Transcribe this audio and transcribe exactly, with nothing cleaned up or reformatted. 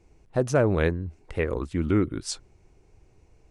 Heads I win, tails you lose.